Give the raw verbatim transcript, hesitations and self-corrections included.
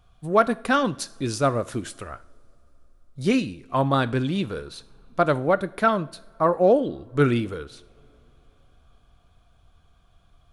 Of what account is Zarathustra? Ye are my believers, but of what account are all believers?